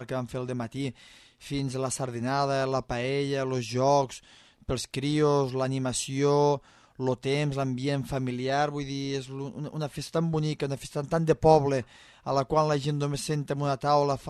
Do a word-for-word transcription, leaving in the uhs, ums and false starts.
que vam fer el dematí, fins a la sardinada, la paella, els jocs, pels crios, l'animació, el temps, l'ambient familiar, vull dir, és una festa tan bonica, una festa tan de poble, a la qual la gent només senta en una taula,